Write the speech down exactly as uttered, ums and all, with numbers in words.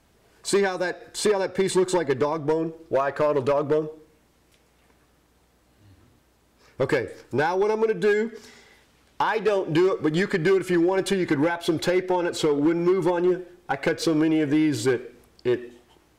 See how that see how that piece looks like a dog bone? Why I call it a dog bone? Okay, now what I'm going to do, I don't do it, but you could do it if you wanted to. You could wrap some tape on it so it wouldn't move on you. I cut so many of these that it